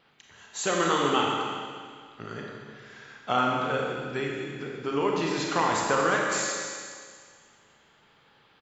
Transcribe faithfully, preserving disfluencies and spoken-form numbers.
Sermon on the Mount. Right? And uh, the, the, the Lord Jesus Christ directs